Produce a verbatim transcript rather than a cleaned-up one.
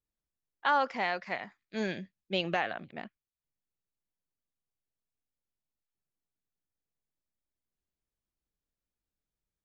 OK OK，嗯，明白了明白了。